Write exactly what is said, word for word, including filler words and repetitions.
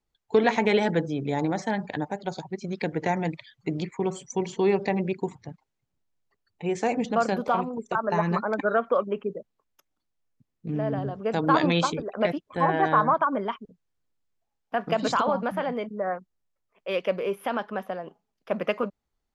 كل حاجه ليها بديل. يعني مثلا انا فاكره صاحبتي دي كانت بتعمل، بتجيب فول فول صويا وتعمل بيه كفته. هي صحيح مش نفس برضو طعم طعمه مش الكفته طعم اللحمه، بتاعنا. انا جربته قبل كده. لا لا لا، امم بجد طب ما- طعمه مش طعم ماشي اللحمه، ما كانت. فيش حاجه طعمها طعم اللحمه. طب كانت مفيش بتعوض طبعا. مثلا ال... إيه، كانت السمك مثلا كانت بتاكل